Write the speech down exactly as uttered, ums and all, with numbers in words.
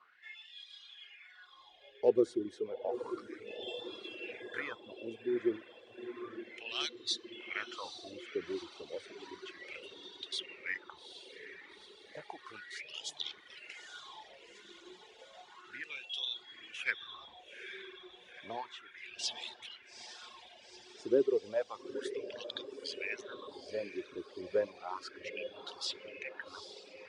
Obasili su me pohvatili. Prijatno uzbuđen. Polako sam rekao usto budućom osjećajući. To sam rekao. Tako promislasti. Bilo je to u februaru. Noć je bila svetla. S vedrog neba gusto protkano zvezdama u zemlji prekrivenu raskošnim utrasima tekma.